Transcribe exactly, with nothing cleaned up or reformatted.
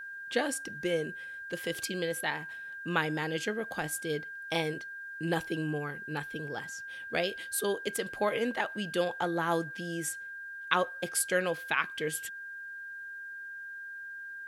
just been the fifteen minutes that my manager requested and nothing more, nothing less, right? So it's important that we don't allow these out external factors to